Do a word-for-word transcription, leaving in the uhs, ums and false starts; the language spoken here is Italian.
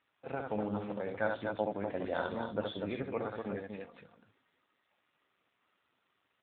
Terra come una fotocassa poco italiana da subire con la colonizzazione.